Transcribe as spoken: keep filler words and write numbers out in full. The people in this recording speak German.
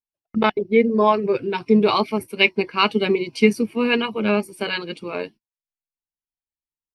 Mal jeden Morgen, be nachdem du aufwachst, direkt 'ne Karte oder meditierst du vorher noch oder was ist da dein Ritual?